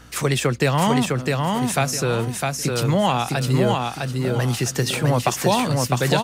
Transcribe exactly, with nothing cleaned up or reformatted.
Il faut aller sur le terrain, il faut aller sur le terrain, face, euh, face effectivement à, à, des, à des manifestations, manifestations parfois, parfois.